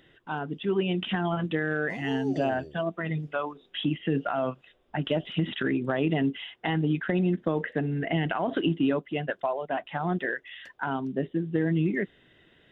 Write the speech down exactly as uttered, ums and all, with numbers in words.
uh, the Julian calendar oh. and uh, celebrating those pieces of, I guess, history, right? And and the Ukrainian folks and, and also Ethiopian that follow that calendar, um, this is their New Year's.